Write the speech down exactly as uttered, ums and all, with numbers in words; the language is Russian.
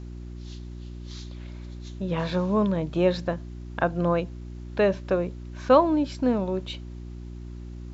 Я живу надежда одной тестовый солнечный луч